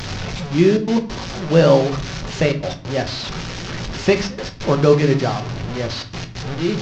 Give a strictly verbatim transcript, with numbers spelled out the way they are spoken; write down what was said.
You will fail. Yes. Fix it or go get a job. Yes. Indeed.